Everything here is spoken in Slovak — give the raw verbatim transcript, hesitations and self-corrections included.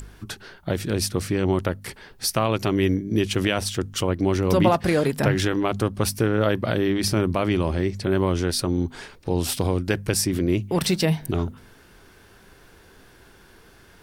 aj, aj s tou firmou, tak stále tam je niečo viac, čo človek môže robiť. To bola priorita. Takže ma to aj, aj vyslovene bavilo, hej. To nebolo, že som bol z toho depresívny. Určite. No.